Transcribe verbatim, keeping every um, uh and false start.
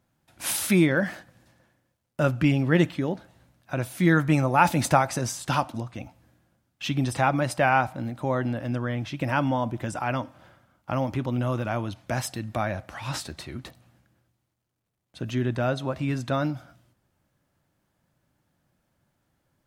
fear of being ridiculed, out of fear of being the laughingstock, says, stop looking. She can just have my staff and the cord and the, and the ring. She can have them all because I don't, I don't want people to know that I was bested by a prostitute. So Judah does what he has done